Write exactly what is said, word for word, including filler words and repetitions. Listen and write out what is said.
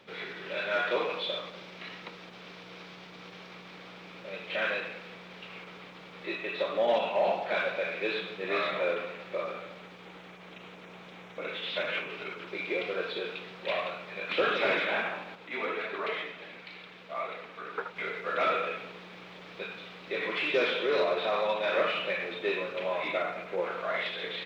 And I told him so. And kind of, it, it's a long haul kind of thing. It isn't, it isn't a, uh, but it's essential to do. Big deal, but it's a, well, and it certainly is now. You would get the Russian thing out of it for, for another thing. But, yeah, which he doesn't realize how long that Russian thing was diddling along back and forth. Christ sakes.